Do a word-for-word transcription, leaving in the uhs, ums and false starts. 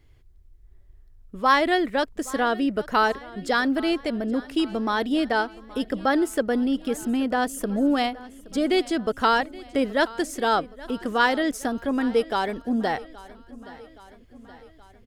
Viral रक्तस्रावी बखार जानवरें ते मनुक्खी बमारियें दा इक बन्न सबन्नी किस्में दा समूह् ऐ जेह्‌दे च बखार ते रक्तस्राव इक वायरल संक्रमण दे कारण होंदा ऐ।